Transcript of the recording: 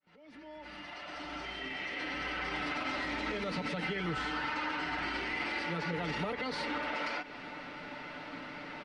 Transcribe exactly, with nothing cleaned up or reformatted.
Ένας από τους αγγέλους μιας μεγάλης μάρκας.